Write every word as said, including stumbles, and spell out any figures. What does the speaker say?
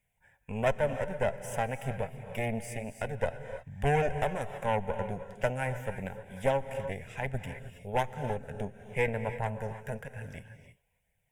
ꯃꯇꯝ ꯑꯗꯨꯗ ꯁꯥꯟꯅꯈꯤꯕ ꯒꯦꯝꯁꯤꯡ ꯑꯗꯨꯗ ꯕꯣꯜ ꯑꯃ ꯀꯥꯎꯕ ꯑꯗꯨ ꯇꯉꯥꯏ ꯐꯗꯅ ꯌꯥꯎꯈꯤꯗꯦ ꯍꯥꯏꯕꯒꯤ ꯋꯥꯈꯜꯂꯣꯟ ꯑꯗꯨ ꯍꯦꯟꯅ ꯃꯄꯥꯡꯒꯜ ꯀꯟꯈꯠꯍꯜꯂꯤ꯫